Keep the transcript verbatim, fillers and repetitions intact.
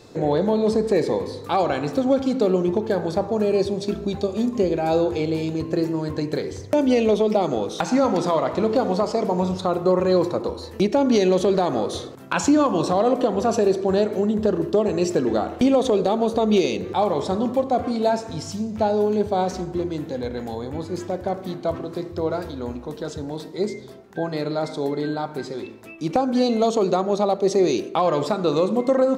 Movemos los excesos. Ahora en estos huequitos lo único que vamos a poner es un circuito integrado L M trescientos noventa y tres. También lo soldamos. Así vamos. Ahora, ¿qué es lo que vamos a hacer? Vamos a usar dos reóstatos y también lo soldamos. Así vamos. Ahora lo que vamos a hacer es poner un interruptor en este lugar y lo soldamos también. Ahora usando un portapilas y cinta doble faz, simplemente le removemos esta capita protectora y lo único que hacemos es ponerla sobre la P C B y también lo soldamos a la P C B. Ahora usando dos motorreductores